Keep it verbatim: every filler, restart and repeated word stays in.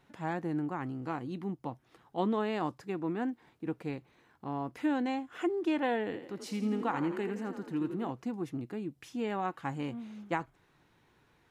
봐야 되는 거 아닌가. 이분법. 언어에 어떻게 보면 이렇게 어, 표현의 한계를 또 짓는 거 아닐까 이런 생각도 들거든요. 어떻게 보십니까? 이 피해와 가해, 음. 약